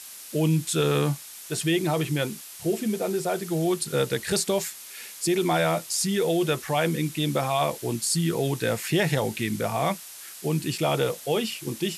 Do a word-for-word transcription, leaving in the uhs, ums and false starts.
Und äh, deswegen habe ich mir einen Profi mit an die Seite geholt, äh, der Christoph Sedelmeier, C E O der Prime Incorporated GmbH und C E O der Fairhero GmbH. Und ich lade euch und dich